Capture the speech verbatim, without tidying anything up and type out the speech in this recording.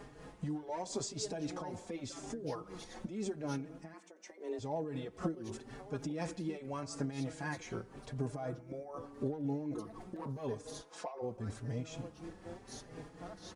You will also see studies called phase four. These are done after treatment is already approved, but the F D A wants the manufacturer to provide more or longer or both follow-up information.